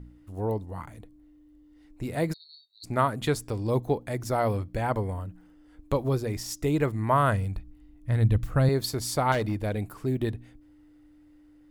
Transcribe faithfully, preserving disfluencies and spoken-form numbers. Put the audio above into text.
worldwide. The exile was not just the local exile of Babylon, but was a state of mind and a depraved society that included